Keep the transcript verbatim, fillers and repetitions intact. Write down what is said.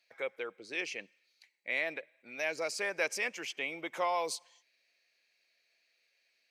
up their position. And, and as I said, that's interesting because